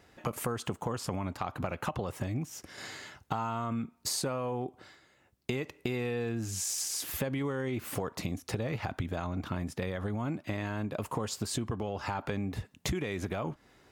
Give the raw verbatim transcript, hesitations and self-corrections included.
But first, of course, I want to talk about a couple of things. Um, so it is February fourteenth today. Happy Valentine's Day, everyone. And of course, the Super Bowl happened two days ago.